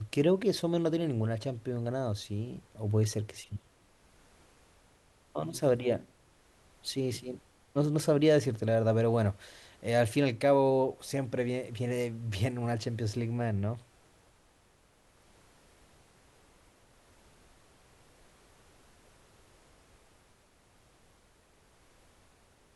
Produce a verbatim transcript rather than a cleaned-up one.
Creo que Sommer no tiene ninguna Champions ganado, sí. O puede ser que sí. No, no sabría. Sí, sí. No, no sabría decirte la verdad, pero bueno. Eh, al fin y al cabo, siempre viene, viene bien una Champions League más, ¿no?